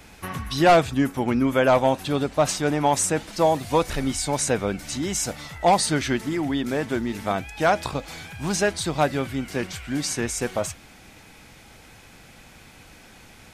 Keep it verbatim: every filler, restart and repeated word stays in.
Bienvenue pour une nouvelle aventure de Passionnément septante, votre émission soixante-dix. En ce jeudi huit mai deux mille vingt-quatre, vous êtes sur Radio Vintage Plus et c'est parce